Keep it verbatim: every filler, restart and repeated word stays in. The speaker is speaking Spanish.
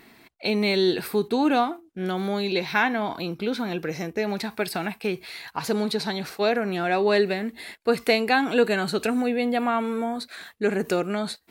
en el futuro, no muy lejano, incluso en el presente de muchas personas que hace muchos años fueron y ahora vuelven, pues tengan lo que nosotros muy bien llamamos los retornos